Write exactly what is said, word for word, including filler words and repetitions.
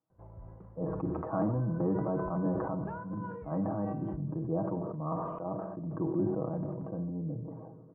Es gibt keinen weltweit anerkannten, einheitlichen Bewertungsmaßstab für die Größe eines Unternehmens.